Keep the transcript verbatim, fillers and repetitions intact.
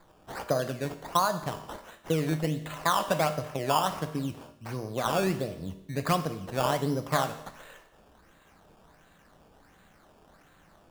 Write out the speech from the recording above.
started this podcast so we can talk about the philosophy driving the company, driving the product.